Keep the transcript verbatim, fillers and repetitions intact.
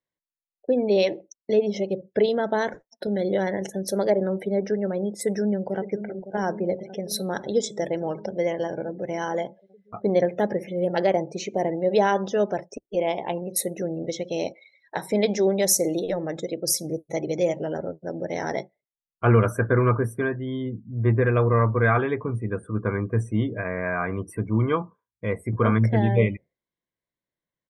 Quindi lei dice che prima parto meglio è, nel senso magari non fine giugno, ma inizio giugno ancora più probabile, perché insomma io ci terrei molto a vedere l'aurora boreale, Ah, quindi in realtà preferirei magari anticipare il mio viaggio, partire a inizio giugno invece che a fine giugno, se lì ho maggiori possibilità di vederla l'aurora boreale. allora, se per una questione di vedere l'aurora boreale, le consiglio assolutamente sì, è a inizio giugno, e Ok, sicuramente lì vedi.